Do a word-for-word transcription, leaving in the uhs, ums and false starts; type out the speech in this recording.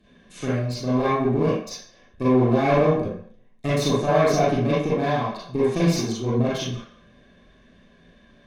Friends no longer winked. They were wide open, and so far as I could make them out, their faces were much improved.